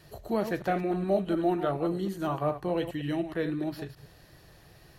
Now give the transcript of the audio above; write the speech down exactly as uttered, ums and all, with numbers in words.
Pourquoi cet amendement demande la remise d'un rapport étudiant pleinement cette